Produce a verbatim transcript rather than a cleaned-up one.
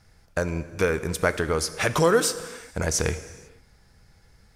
And the inspector goes, headquarters? And I say,